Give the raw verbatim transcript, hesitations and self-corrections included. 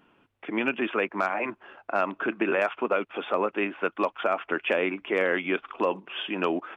communities like mine um, could be left without facilities that looks after childcare, youth clubs, you know,